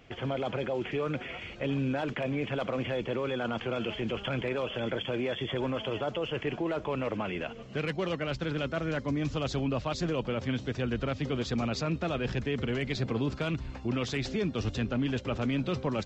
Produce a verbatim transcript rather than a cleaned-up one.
Extremar la precaución en Alcañiz, en la provincia de Teruel, en la Nacional doscientos treinta y dos. En el resto de vías y según nuestros datos se circula con normalidad. Te recuerdo que a las tres de la tarde da comienzo la segunda fase de la Operación Especial de Tráfico de Semana Santa. La D G T prevé que se produzcan unos seiscientos ochenta mil desplazamientos por las